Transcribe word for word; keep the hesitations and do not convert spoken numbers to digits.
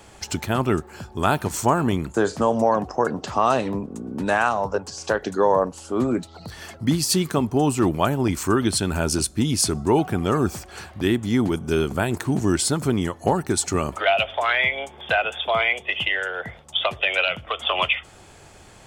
to counter lack of farming. There's no more important time now than to start to grow our own food. B C composer Wiley Ferguson has his piece, A Broken Earth, debut with the Vancouver Symphony Orchestra. Gratifying, satisfying to hear something that I've put so much